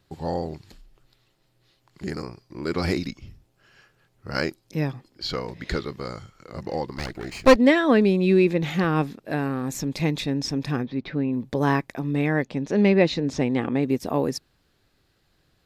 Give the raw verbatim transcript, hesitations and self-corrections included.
called, you know, Little Haiti, right? Yeah. So because of uh, of all the migration. But now, I mean, you even have uh, some tension sometimes between Black Americans, and maybe I shouldn't say now. Maybe it's always